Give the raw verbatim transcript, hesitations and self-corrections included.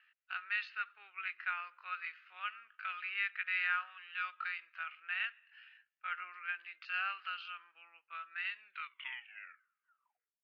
A més de publicar el codi font, calia crear un lloc a internet per organitzar el desenvolupament de tot.